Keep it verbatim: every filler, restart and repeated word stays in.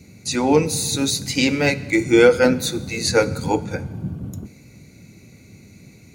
Navigationssysteme gehören zu dieser Gruppe.